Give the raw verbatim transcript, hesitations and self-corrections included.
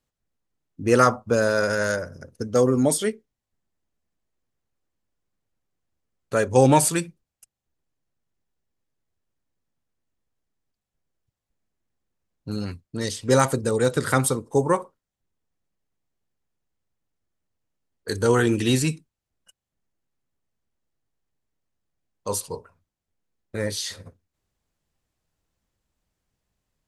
بيلعب آه، في الدوري المصري. طيب هو مصري؟ مم. ماشي، بيلعب في الدوريات الخمسة الكبرى. الدوري الإنجليزي. أصفر. ماشي.